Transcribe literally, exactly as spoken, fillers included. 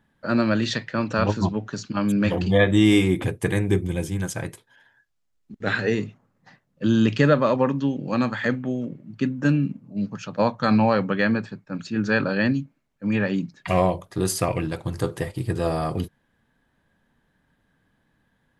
انا ماليش اكونت على آه. الفيسبوك اسمه من مكي. الأغنية دي كانت ترند ابن لذينة ساعتها. ده حقيقي. اللي كده بقى برضو وانا بحبه جدا وما كنتش اتوقع ان هو يبقى جامد في التمثيل زي الاغاني، امير عيد. اه كنت لسه هقول لك وانت بتحكي كده قلت